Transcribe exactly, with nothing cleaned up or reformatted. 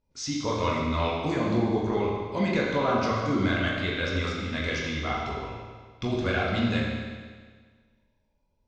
Szi Katalinnal olyan dolgokról, amiket talán csak ő mer megkérdezni az énekes dívától. Tóth Verád mindenki.